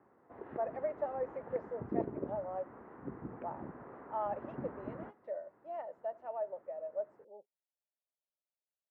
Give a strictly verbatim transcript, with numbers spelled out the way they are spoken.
But every time I see Crystal texting, I'm like, wow, uh, he could be an actor. Yes, that's how I look at it. Let's, we'll